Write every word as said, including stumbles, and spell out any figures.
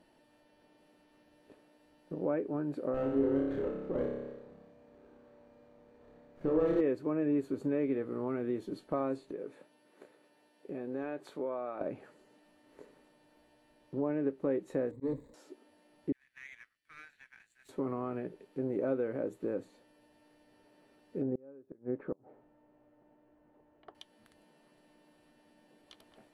The white ones are right. The way it is, one of these was negative and one of these was positive. And that's why one of the plates has this, either negative or positive, has this one on it, and the other has this. And the others are neutral.